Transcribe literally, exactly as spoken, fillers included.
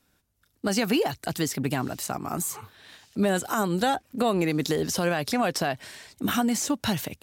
Men jag vet att vi ska bli gamla tillsammans. Medan andra gånger i mitt liv så har det verkligen varit så här, men han är så perfekt.